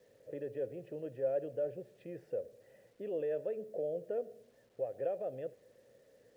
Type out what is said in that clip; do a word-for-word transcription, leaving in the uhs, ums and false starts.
feira dia vinte e um no Diário da Justiça, e leva em conta o agravamento